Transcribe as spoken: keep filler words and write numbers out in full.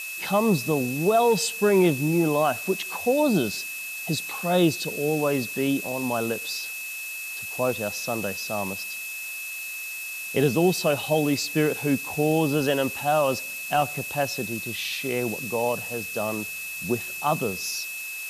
comes the wellspring of new life, which causes his praise to always be on my lips, to quote our Sunday psalmist. It is also Holy Spirit who causes and empowers our capacity to share what God has done with others.